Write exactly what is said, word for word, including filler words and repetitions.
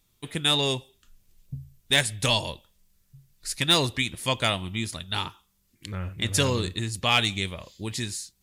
Canelo, that's dog. Because Canelo's beating the fuck out of him. He was like, nah. nah Until his body gave out, which is